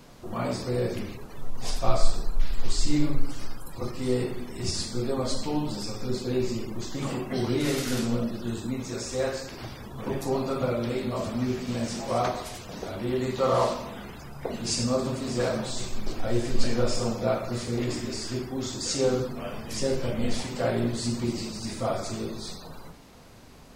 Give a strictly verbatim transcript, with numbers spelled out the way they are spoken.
o mais breve espaço possível, porque esses programas todos, essa transferência de recursos, tem que ocorrer ainda no ano de dois mil e dezessete, por conta da Lei nove mil quinhentos e quatro, a lei eleitoral. E se nós não fizermos a efetivação da transferência desses recursos esse ano, certamente ficaremos impedidos de fazê-los